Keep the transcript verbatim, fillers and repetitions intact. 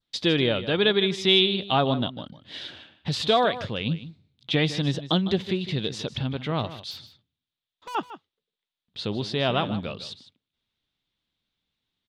Studio. W W D C, I won that one. Historically, Jason is undefeated at September drafts. Huh. So we'll see how that one goes.